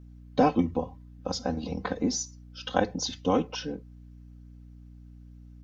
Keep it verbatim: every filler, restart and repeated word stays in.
Darüber, was ein Lenker ist, streiten sich deutsche